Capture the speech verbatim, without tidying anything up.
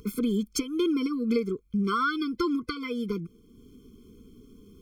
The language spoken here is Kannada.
ರೆಫ್ರಿ ಚೆಂಡಿನ ಮೇಲೆ ಉಗ್ಳಿದ್ರು. ನಾನಂತೂ ಮುಟ್ಟಲ್ಲ ಈಗ.